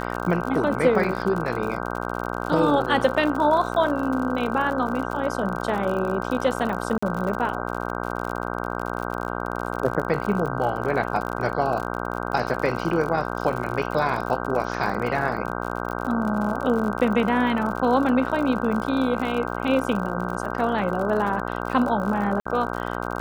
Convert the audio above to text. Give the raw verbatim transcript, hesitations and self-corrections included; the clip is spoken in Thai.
มันปุ่นไม่ค่อยขึ้นอะไรเงี้ยเอออาจจะเป็นเพราะว่าคนในบ้านเราไม่ค่อยสนใจที่จะสนับสนุนหรือเปล่าอาจจะเป็นที่มุมมองด้วยนะครับแล้วก็อาจจะเป็นที่ด้วยว่าคนมันไม่กล้าเพราะกลัวขายไม่ได้อ๋อเออเป็นไปได้เนาะเพราะว่ามันไม่ค่อยมีพื้นที่ให้ให้สิ่งเหล่านี้สักเท่าไหร่แล้วเวลาทำออกมาแล้วก็